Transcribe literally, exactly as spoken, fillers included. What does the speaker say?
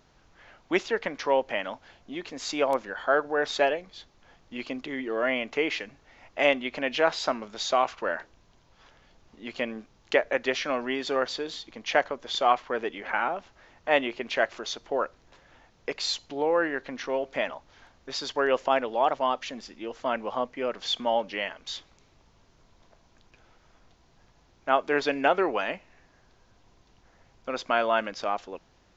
With your control panel, you can see all of your hardware settings, you can do your orientation, and you can adjust some of the software. You can get additional resources, you can check out the software that you have, and you can check for support. Explore your control panel. This is where you'll find a lot of options that you'll find will help you out of small jams. Now there's another way. Notice my alignment's off a little.